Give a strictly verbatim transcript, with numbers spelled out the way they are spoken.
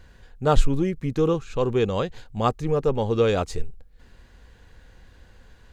না, শুধুই পিতরঃ সর্বে নয়, মাতৃমাতা মহোদয় আছেন